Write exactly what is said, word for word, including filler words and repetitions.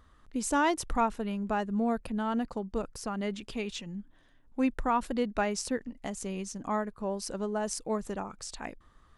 Besides profiting by the more canonical books on education, we profited by certain essays and articles of a less orthodox type.